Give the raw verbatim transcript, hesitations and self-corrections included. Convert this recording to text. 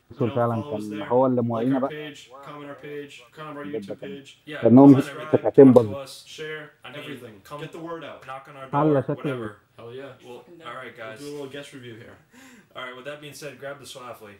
فعلا كان هو اللي موالينا بقى كانهم سكتين برضه على شكل. Hell yeah. Well, all right, guys. We'll do a little guest review here. All right, with that being said, grab the Swafley.